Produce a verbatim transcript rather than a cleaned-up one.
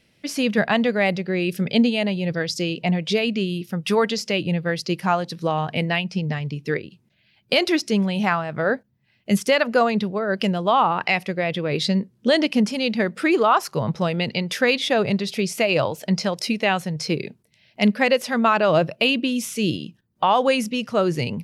Received her undergrad degree from Indiana University and her J D from Georgia State University College of Law in nineteen ninety-three. Interestingly, however, instead of going to work in the law after graduation, Linda continued her pre-law school employment in trade show industry sales until two thousand two, and credits her motto of A B C, always be closing,